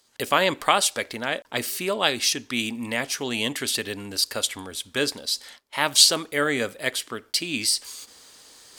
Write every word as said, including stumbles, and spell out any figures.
If I am prospecting, I, I feel I should be naturally interested in this customer's business, have some area of expertise,